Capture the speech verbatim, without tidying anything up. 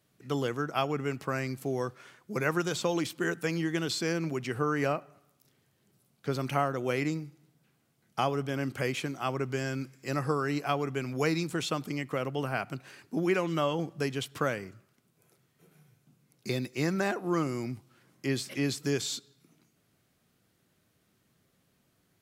delivered. I would have been praying for whatever this Holy Spirit thing you're going to send, would you hurry up? Because I'm tired of waiting. I would have been impatient. I would have been in a hurry. I would have been waiting for something incredible to happen. But we don't know. They just prayed. And in that room is, is this